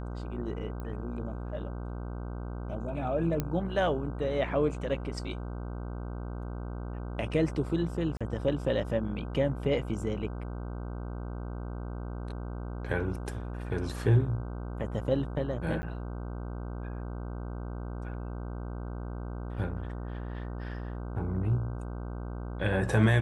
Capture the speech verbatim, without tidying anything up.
تشكيل التشغيل دماغك حلو. طب انا هقول لك جملة وانت ايه حاول تركز فيها. اكلت فلفل فتفلفل فمي، كام فاء في ذلك؟ كلت فلفل فتفلفل فمي. آه، فم- فمي. آه، تمام.